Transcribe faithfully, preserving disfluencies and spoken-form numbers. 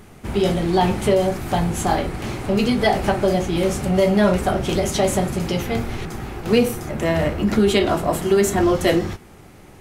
Be on the lighter, fun side. And we did that a couple of years, and then now we thought, okay, let's try something different. With the inclusion of, of Lewis Hamilton,